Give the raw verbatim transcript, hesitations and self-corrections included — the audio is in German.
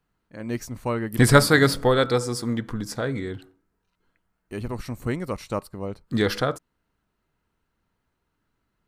In der nächsten Folge geht Jetzt hast du ja gespoilert, dass es um die Polizei geht. Ja, ich habe doch schon vorhin gesagt, Staatsgewalt. Ja, Staats...